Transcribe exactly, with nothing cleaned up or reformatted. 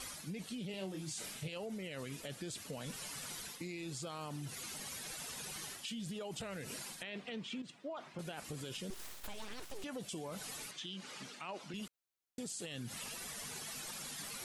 Nikki Haley's Hail Mary at this point is um, she's the alternative. And and she's fought for that position. I have to give it to her. She outbeat this and